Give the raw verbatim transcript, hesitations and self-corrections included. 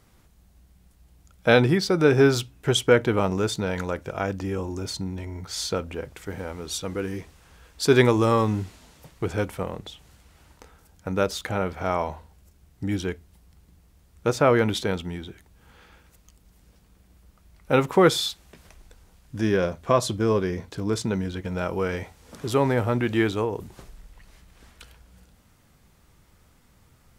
And he said that his perspective on listening, like the ideal listening subject for him, is somebody sitting alone with headphones. And that's kind of how music, that's how he understands music. And of course, the uh, possibility to listen to music in that way is only a hundred years old.